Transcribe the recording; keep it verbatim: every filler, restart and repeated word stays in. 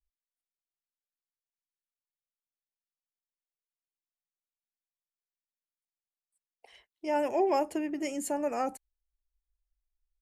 Yani o var tabii, bir de insanlar artık